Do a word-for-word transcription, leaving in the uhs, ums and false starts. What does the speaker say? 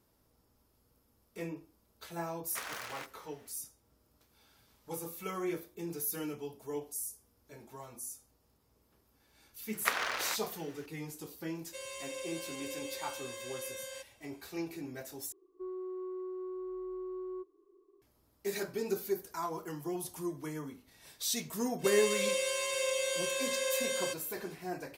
In clouds of white coats was a flurry of indiscernible gropes and grunts. Feet shuffled against the faint and intermittent chatter of voices and clinking metals. It had been the fifth hour and Rose grew weary. She grew weary with each tick of the second hand that